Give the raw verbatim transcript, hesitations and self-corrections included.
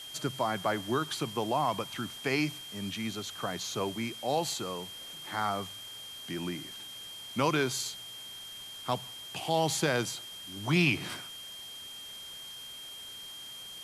justified by works of the law, but through faith in Jesus Christ. So we also have believed. Notice how Paul says, we.